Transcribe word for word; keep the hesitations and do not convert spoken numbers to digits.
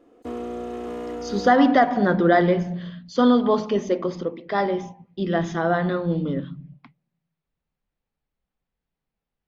Sus hábitats naturales son los bosques secos tropicales y la sabana húmeda.